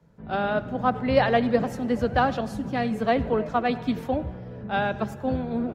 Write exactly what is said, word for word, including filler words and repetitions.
Euh, pour appeler à la libération des otages en soutien à Israël pour le travail qu'ils font, euh, parce qu'on